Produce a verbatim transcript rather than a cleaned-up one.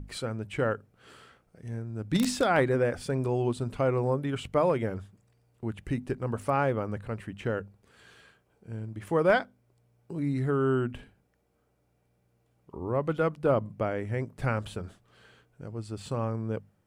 weeks on the chart. And the B-side of that single was entitled Under Your Spell Again, which peaked at number five on the country chart. And before that, we heard Rub-a-Dub-Dub by Hank Thompson. That was a song that